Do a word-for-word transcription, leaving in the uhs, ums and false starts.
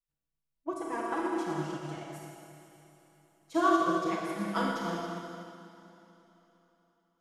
What about uncharged objects? Charged objects and uncharged